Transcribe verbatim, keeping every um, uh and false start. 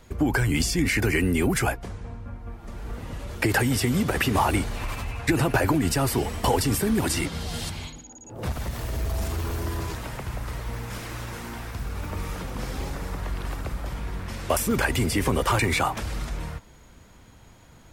不甘于现实的人扭转。给他一千一百匹马力，让他百公里加速跑进三秒级。把四台电机放到他身上，